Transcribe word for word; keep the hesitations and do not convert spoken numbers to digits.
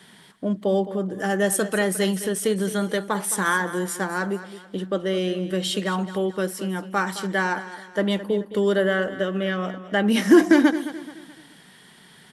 um pouco da- dessa presença assim, dos antepassados, sabe? E de poder investigar um pouco assim a parte da, da minha cultura, da, da minha, da minha